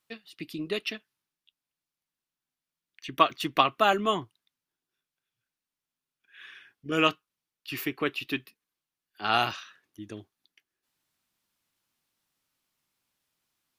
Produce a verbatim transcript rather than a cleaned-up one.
Speaking Dutch? Tu parles, tu parles pas allemand? Mais alors, tu fais quoi? Tu te... Ah, dis donc.